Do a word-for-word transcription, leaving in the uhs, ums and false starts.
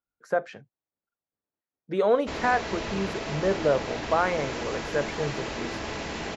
exception. The only catch with these mid-level biangular exceptions is